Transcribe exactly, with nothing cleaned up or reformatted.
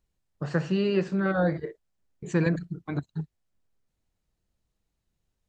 O sea, sí, es una excelente recomendación.